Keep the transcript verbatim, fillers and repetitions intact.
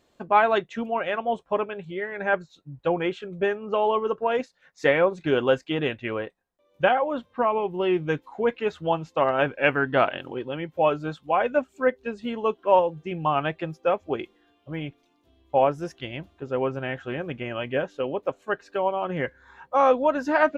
to buy like two more animals, put them in here, and have donation bins all over the place? Sounds good. Let's get into it. That was probably the quickest one star I've ever gotten. Wait, let me pause this. Why the frick does he look all demonic and stuff? Wait, let me pause this game because I wasn't actually in the game, I guess. So what the frick's going on here? Uh, what is happening?